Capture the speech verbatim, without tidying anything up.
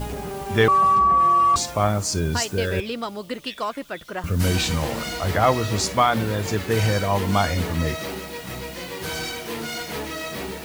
Responses that information on. Like I was responding as if they had all of my information.